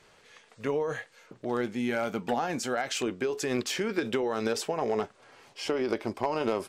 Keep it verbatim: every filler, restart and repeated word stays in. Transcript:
door where the uh, the blinds are actually built into the door on this one. I want to show you the component of